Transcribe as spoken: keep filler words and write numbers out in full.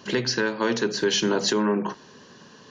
Konflikte heute zwischen Nationen und